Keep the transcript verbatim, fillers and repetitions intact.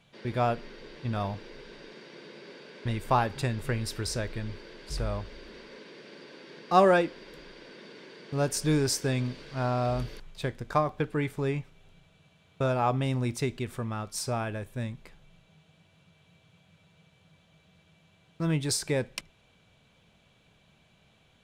we got, you know, maybe five, ten frames per second. So, alright, let's do this thing. Uh, check the cockpit briefly, but I'll mainly take it from outside, I think. Let me just get